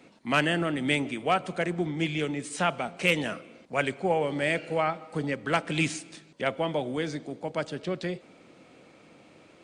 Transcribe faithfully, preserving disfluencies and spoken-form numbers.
Maneno ni mengi. Watu karibu milioni saba Kenya walikuwa wamewekwa kwenye blacklist ya kwamba huwezi kukopa chochote.